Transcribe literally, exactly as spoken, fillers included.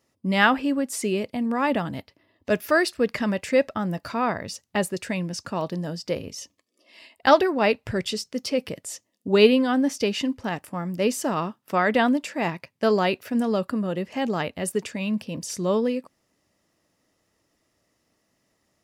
Now he would see it and ride on it, but first would come a trip on the cars, as the train was called in those days. Elder White purchased the tickets. Waiting on the station platform, they saw, far down the track, the light from the locomotive headlight as the train came slowly across.